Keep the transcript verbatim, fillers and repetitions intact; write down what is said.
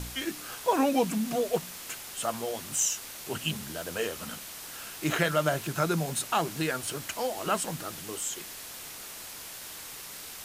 Har hon gått bort, sa Måns och himlade med ögonen. I själva verket hade Måns aldrig ens hört talas om tant Mussi.